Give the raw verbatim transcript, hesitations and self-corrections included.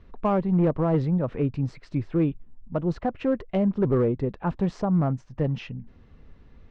part in the uprising of eighteen sixty-three, but was captured and liberated after some months' detention.